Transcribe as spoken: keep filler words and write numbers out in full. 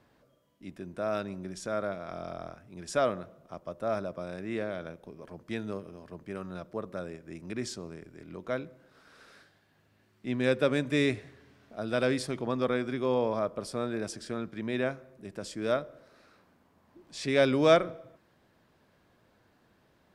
intentaban ingresar a, a, ingresaron a patadas a la panadería, a la, rompiendo, rompieron la puerta de, de ingreso de, del local. Inmediatamente, al dar aviso del Comando Radioeléctrico al personal de la seccional primera de esta ciudad, llega al lugar.